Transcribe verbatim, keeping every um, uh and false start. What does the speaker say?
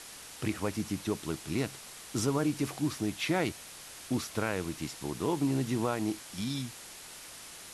Прихватите теплый плед, заварите вкусный чай, устраивайтесь поудобнее на диване и...